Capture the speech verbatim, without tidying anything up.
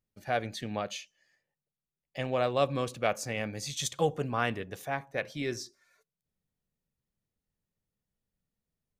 of having too much. And what I love most about Sam is he's just open-minded. The fact that he is